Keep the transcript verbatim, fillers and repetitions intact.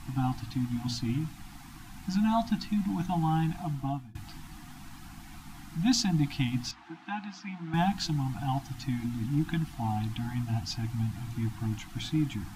of altitude you'll see is an altitude with a line above it. This indicates that that is the maximum altitude that you can fly during that segment of the approach procedure.